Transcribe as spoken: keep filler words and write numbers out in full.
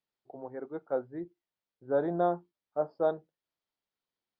ku muherwekazi Zarina Hassan